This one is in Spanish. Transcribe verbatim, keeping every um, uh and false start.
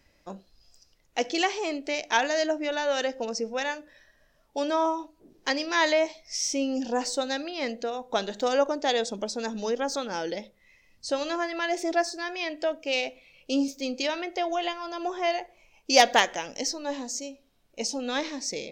Aquí la gente habla de los violadores como si fueran unos animales sin razonamiento, cuando es todo lo contrario, son personas muy razonables. Son unos animales sin razonamiento que instintivamente huelen a una mujer y atacan. Eso no es así. Eso no es así.